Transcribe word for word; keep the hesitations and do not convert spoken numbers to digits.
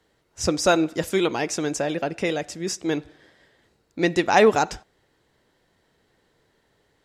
som sådan, jeg føler mig ikke som en særlig radikal aktivist, men, men det var jo ret